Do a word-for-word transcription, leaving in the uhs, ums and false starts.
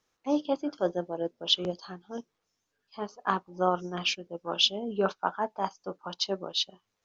اگه کسی تازه وارد باشه یا تنها کس ابزار نشده باشه یا فقط دست و پاچه باشه